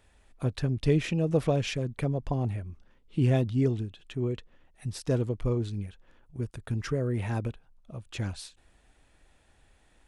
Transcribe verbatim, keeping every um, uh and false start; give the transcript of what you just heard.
A temptation of the flesh had come upon him. He had yielded to it instead of opposing it with the contrary habit of chastity.